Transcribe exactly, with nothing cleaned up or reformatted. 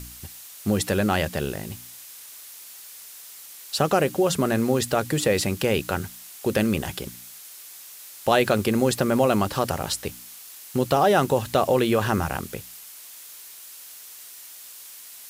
muistelen ajatelleeni. Sakari Kuosmanen muistaa kyseisen keikan, kuten minäkin. Paikankin muistamme molemmat hatarasti, mutta ajankohta oli jo hämärämpi.